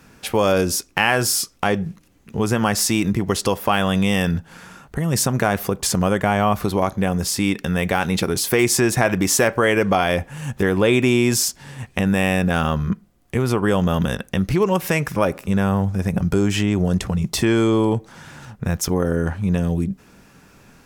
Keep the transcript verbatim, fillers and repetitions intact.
which was as I was in my seat and people were still filing in, apparently some guy flicked some other guy off who was walking down the seat, and they got in each other's faces, had to be separated by their ladies. And then um, it was a real moment. And people don't think, like, you know, they think I'm bougie, one twenty-two. That's where, you know, we